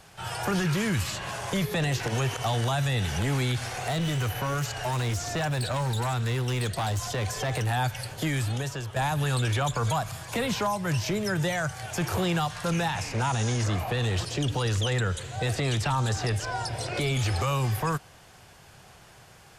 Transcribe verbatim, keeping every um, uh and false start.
For the Deuce, he finished with eleven. U E ended the first on a seven oh run. They lead it by six. Second half, Hughes misses badly on the jumper, but Kenny Strawbridge Junior there to clean up the mess. Not an easy finish. Two plays later, Anthony Thomas hits Gage Bogue for